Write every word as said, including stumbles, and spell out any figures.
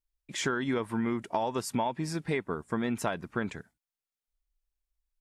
Make sure you have removed all the small pieces of paper from inside the printer.